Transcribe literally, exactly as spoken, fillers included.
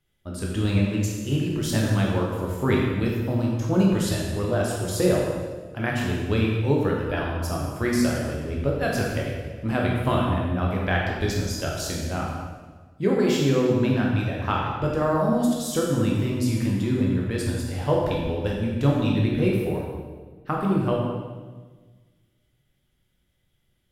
months of doing at least eighty percent of my work for free, with only twenty percent or less for sale. I'm actually way over the balance on the free side lately, but that's okay. I'm having fun, and I'll get back to business stuff soon enough. Your ratio may not be that high, but there are almost certainly things you can do in your business to help people that you don't need to be paid for. How can you help